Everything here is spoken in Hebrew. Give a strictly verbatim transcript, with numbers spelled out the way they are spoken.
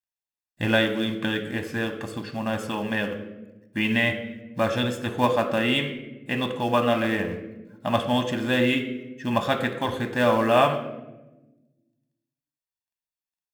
אל העברים פרק עשר פסוק שמונה עשרה אומר, והנה באשר נסלחו החטאים אין עוד קורבן עליהם. המשמעות של זה היא שהוא מחק את כל חטאי העולם